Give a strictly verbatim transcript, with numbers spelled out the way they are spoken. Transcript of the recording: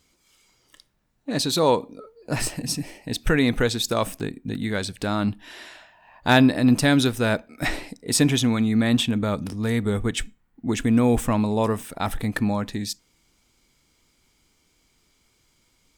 Yeah, so it's all it's, it's pretty impressive stuff that, that you guys have done. And and in terms of that, it's interesting when you mention about the labor, which which we know from a lot of African commodities